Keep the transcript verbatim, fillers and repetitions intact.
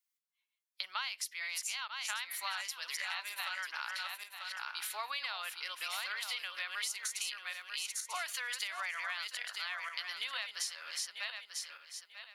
In my experience, yeah, my time experience, flies whether you're having fun or not. Before we know it, it'll be Thursday, November sixteenth, or Thursday right around there, and the new episode